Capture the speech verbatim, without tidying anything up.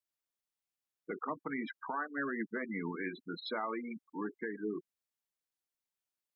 The company's primary venue is the Salle Richelieu.